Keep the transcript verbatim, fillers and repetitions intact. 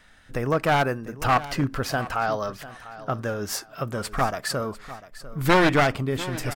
They look at in the top two percentile of of those of those products. So very dry conditions.